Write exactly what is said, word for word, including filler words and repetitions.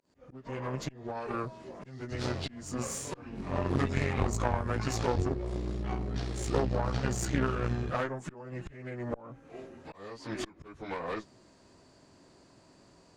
with the anointing water in the name of Jesus. The pain was gone. I just felt a, a warmness here, and I don't feel any pain anymore. I asked him to pray for my eyes.